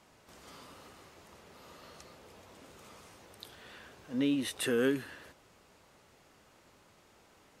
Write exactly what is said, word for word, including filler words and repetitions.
And these two